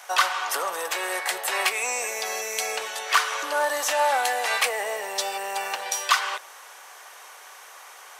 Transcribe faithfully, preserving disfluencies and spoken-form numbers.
तुम्हें देखते ही मर जाएंगे।